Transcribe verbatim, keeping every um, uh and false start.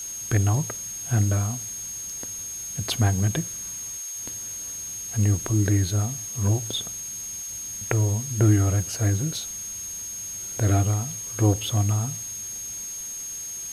pin out, and uh, it's magnetic, and you pull these uh, ropes to do your exercises. There are uh, ropes on uh,